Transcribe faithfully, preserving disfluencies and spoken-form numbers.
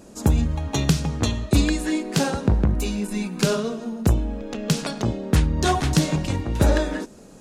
Sweet, easy come, easy go.